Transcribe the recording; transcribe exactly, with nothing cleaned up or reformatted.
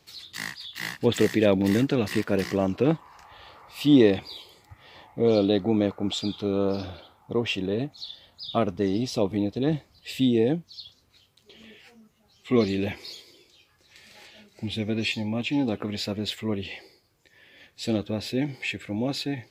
o stropire abundentă la fiecare plantă, fie legume cum sunt roșiile, ardeii sau vinetele, fie florile. Cum se vede și în imagine, dacă vreți să aveți flori sănătoase și frumoase,